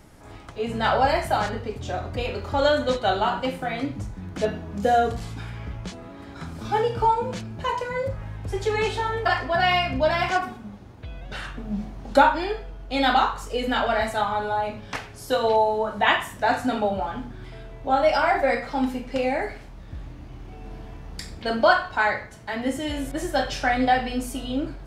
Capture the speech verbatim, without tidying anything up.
is not what I saw in the picture. Okay, the colors looked a lot different. The the honeycomb pattern situation, but what I what I have gotten in a box is not what I saw online. So that's that's number one. While they are a very comfy pair, the butt part, and this is this is a trend I've been seeing